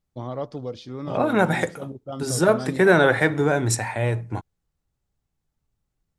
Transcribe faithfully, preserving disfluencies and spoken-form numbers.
مهاراته برشلونة اه انا بحب. وبيكسبوا خمسة بالظبط وثمانية. كده، انا بحب بقى مساحات.